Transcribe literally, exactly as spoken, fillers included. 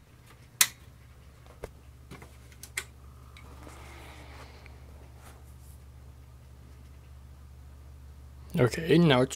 Okay, now it's